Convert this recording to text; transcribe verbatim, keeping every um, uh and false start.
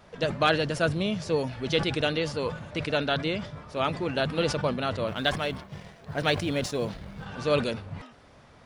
That bad just as me, so we just take it on this, so take it on that day. So I'm cool. That no disappointment at all, and that's my that's my teammate. So it's all good.